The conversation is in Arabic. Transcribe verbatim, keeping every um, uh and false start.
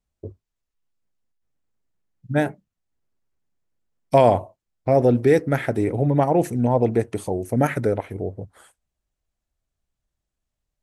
ما اه هذا البيت ما حدا، هم معروف انه هذا البيت بخوف، فما حدا راح يروحوا.